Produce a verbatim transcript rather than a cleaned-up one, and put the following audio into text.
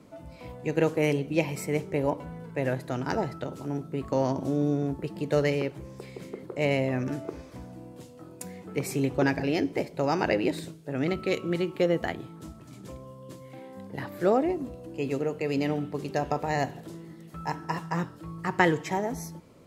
Yo creo que el viaje se despegó, pero esto nada, esto con un pico, un pizquito de, eh, de silicona caliente, esto va maravilloso. Pero miren qué, miren qué detalle. Las flores, que yo creo que vinieron un poquito apapadas, a, a, a, apaluchadas.